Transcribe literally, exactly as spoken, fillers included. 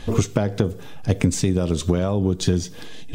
perspective, I can see that as well, which is